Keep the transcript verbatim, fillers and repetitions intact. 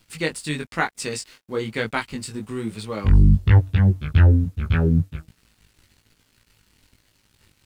forget to do the practice where you go back into the groove as well.